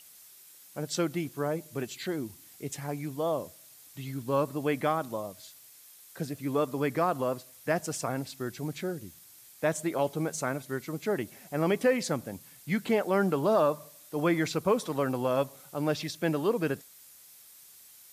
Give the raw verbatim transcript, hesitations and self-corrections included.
And it's so deep, right? But it's true. It's how you love. Do you love the way God loves? Because if you love the way God loves, that's a sign of spiritual maturity. That's the ultimate sign of spiritual maturity. And let me tell you something. You can't learn to love the way you're supposed to learn to love unless you spend a little bit of time